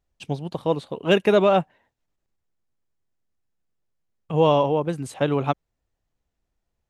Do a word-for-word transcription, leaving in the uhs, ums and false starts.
مش مظبوطه خالص خالص. غير كده بقى، هو هو بيزنس حلو الحمد